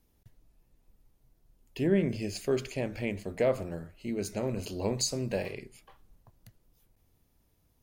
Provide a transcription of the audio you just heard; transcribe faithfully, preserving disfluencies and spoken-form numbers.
During his first campaign for governor, he was known as Lonesome Dave.